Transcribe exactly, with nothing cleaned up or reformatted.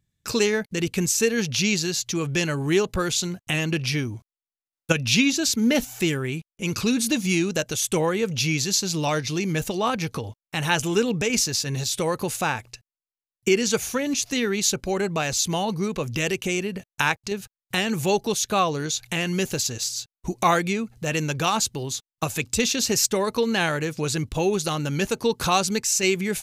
clear that he considers Jesus to have been a real person and a Jew. The Jesus myth theory includes the view that the story of Jesus is largely mythological and has little basis in historical fact. It is a fringe theory supported by a small group of dedicated, active, and vocal scholars and mythicists who argue that in the Gospels, a fictitious historical narrative was imposed on the mythical cosmic savior